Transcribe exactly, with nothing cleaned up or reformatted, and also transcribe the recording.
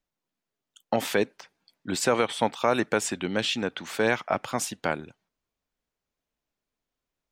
En fait, le serveur central est passé de machine à tout faire à principal.